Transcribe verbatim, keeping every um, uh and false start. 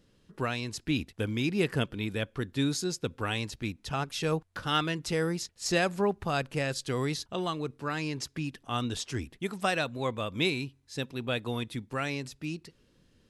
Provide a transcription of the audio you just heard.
Bryant's Beat, the media company that produces the Bryant's Beat talk show, commentaries, several podcast stories, along with Bryant's Beat on the Street. You can find out more about me simply by going to Bryant's Beat